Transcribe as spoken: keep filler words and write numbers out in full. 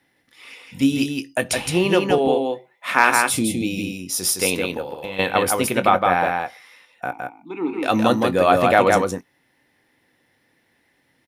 The attainable has to be sustainable. And I was thinking about that uh, literally a month ago. I think I was